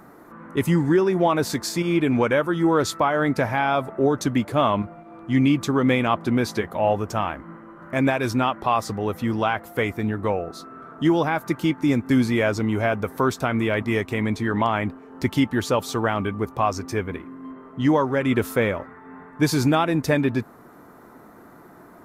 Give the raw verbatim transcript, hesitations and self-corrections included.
If you really want to succeed in whatever you are aspiring to have or to become, you need to remain optimistic all the time. And that is not possible if you lack faith in your goals. You will have to keep the enthusiasm you had the first time the idea came into your mind to keep yourself surrounded with positivity. You are ready to fail. This is not intended to